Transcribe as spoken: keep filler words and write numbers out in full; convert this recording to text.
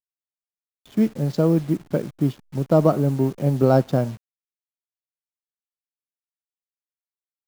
Sweet and sour deep fried fish, Murtabak Lembu and belacan.